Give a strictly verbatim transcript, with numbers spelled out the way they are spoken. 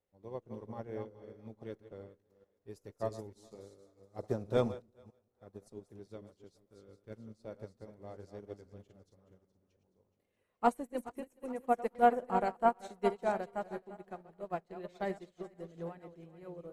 Moldova, prin urmare, nu cred că este cazul să atentăm, haideți să utilizăm acest termen, să atentăm la rezervele Băncii Naționale Republicii Moldova. Astăzi ne puteți spune foarte clar, a arătat și de ce a arătat Republica Moldova acele șaizeci și opt de milioane de euro